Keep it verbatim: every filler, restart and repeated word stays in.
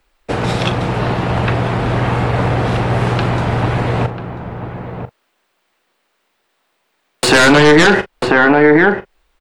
Sarah, know you're here? Sarah, know you're here?